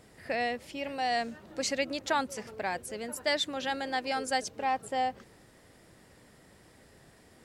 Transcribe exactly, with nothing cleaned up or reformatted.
firmy pośredniczących w pracy, więc też możemy nawiązać pracę